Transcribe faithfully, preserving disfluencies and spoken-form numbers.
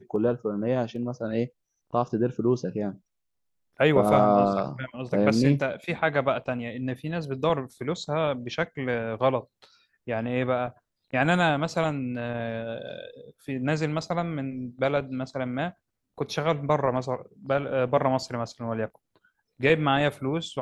الكليه الفلانيه عشان مثلا ايه تعرف تدير فلوسك يعني. ايوه فاهم قصدك ف- فاهم قصدك بس فاهمني. انت في حاجه بقى تانية، ان في ناس بتدور فلوسها بشكل غلط. يعني ايه بقى؟ يعني انا مثلا آه، في نازل مثلا من بلد مثلا ما، كنت شغال بره مصر، بره مصر مثلا وليكن، جايب معايا فلوس